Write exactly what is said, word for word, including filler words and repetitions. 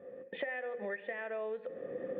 shadow, more shadows.